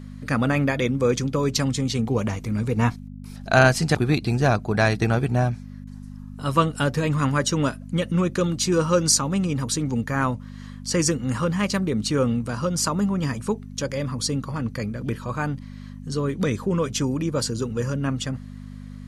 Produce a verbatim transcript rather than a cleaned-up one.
Cảm ơn anh đã đến với chúng tôi trong chương trình của Đài Tiếng Nói Việt Nam. À, xin chào quý vị thính giả của Đài Tiếng Nói Việt Nam. À, vâng, à, thưa anh Hoàng Hoa Trung ạ, nhận nuôi cơm trưa hơn sáu mươi nghìn học sinh vùng cao, xây dựng hơn hai trăm điểm trường và hơn sáu mươi ngôi nhà hạnh phúc cho các em học sinh có hoàn cảnh đặc biệt khó khăn, rồi bảy khu nội trú đi vào sử dụng với hơn năm trăm